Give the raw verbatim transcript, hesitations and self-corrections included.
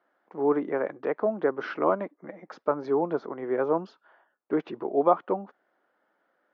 wurde ihre Entdeckung der beschleunigten Expansion des Universums durch die Beobachtung